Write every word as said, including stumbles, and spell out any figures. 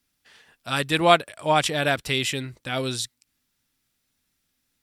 I did watch, watch Adaptation. That was